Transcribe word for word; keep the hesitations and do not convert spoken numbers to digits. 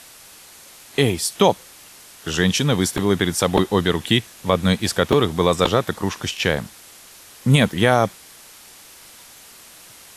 Эй, стоп! Женщина выставила перед собой обе руки, в одной из которых была зажата кружка с чаем. Нет, я...